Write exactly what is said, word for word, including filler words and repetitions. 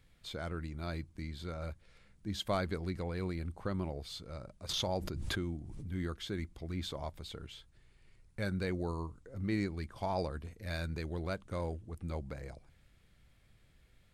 Saturday night, these uh, these five illegal alien criminals uh, assaulted two New York City police officers, and they were immediately collared, and they were let go with no bail.